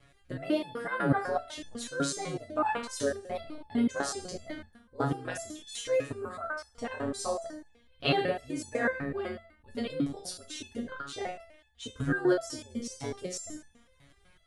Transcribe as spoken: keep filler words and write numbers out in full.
The man in crown recollection was first saying goodbye to Sir Nathaniel and entrusting to him loving messages straight from her heart to Adam Sultan, and of his bearing when, with an impulse which she could not check, she put her lips to his and kissed him.